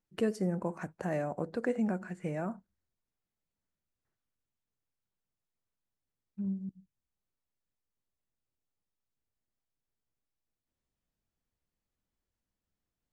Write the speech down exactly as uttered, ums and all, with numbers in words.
느껴지는 것 같아요. 어떻게 생각하세요? 음,